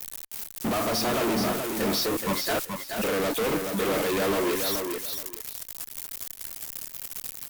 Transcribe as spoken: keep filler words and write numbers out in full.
Va passar a l'Imam, el seu comtat, relator de la Reial Audiència.